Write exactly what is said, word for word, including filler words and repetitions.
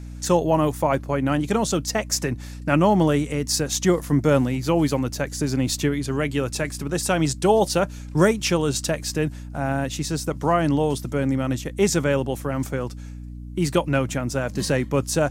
Talk one oh five point nine. You can also text in. Now, normally it's uh, Stuart from Burnley. He's always on the text, isn't he, Stuart? He's a regular texter. But this time his daughter, Rachel, has texted in. Uh, she says that Brian Laws, the Burnley manager, is available for Anfield. He's got no chance, I have to say. But uh,